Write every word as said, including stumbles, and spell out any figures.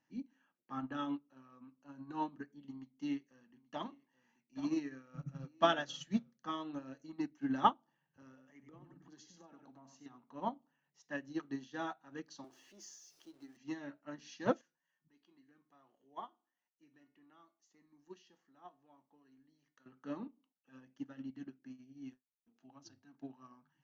pendant euh, un nombre illimité euh, de temps. Et euh, euh, par la suite, quand euh, il n'est plus là, euh, et bien, le processus va recommencer encore, c'est-à-dire déjà avec son fils qui devient un chef, mais qui ne devient pas roi. Et maintenant, ces nouveaux chefs-là vont encore élire quelqu'un euh, qui va l'aider le pays pour un certain pour euh,